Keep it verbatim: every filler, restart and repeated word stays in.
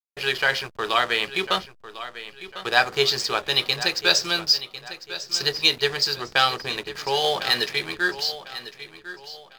extraction for larvae and pupa, with applications to authentic insect specimens. Significant differences were found between the control and the treatment groups.